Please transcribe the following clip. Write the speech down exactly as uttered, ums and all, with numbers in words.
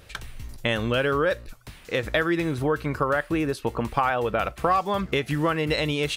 and let her rip. If everything is working correctly, this will compile without a problem. If you run into any issues,